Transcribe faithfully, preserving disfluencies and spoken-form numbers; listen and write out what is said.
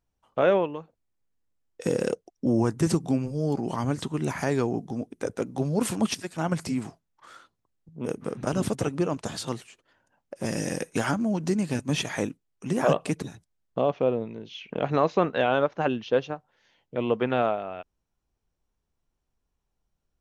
ايوه والله. آه، ووديت الجمهور وعملت كل حاجة، والجمهور ده- ده الجمهور في الماتش ده كان عامل تيفو. ب- ب- بقالها فترة كبيرة ما بتحصلش. آه يا عم، والدنيا كانت ماشية حلو، ليه اه. عكتها؟ اه فعلا. إيش- احنا اصلا يعني انا بفتح الشاشه، يلا بينا